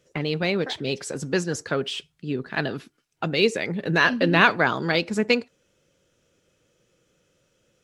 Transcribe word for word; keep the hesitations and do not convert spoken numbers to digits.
anyway, which Correct. Makes, as a business coach, you kind of amazing in that, mm-hmm. in that realm, right? Because I think